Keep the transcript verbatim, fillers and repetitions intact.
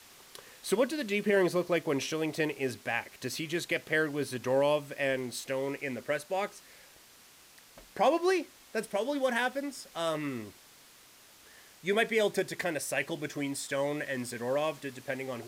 So what do the D pairings look like when Shillington is back? Does he just get paired with Zadorov and Stone in the press box? Probably. That's probably what happens. Um, you might be able to, to kind of cycle between Stone and Zadorov, depending on